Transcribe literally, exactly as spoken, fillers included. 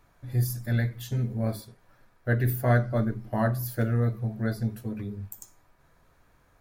His election was ratified by the party's Federal Congress in Turin.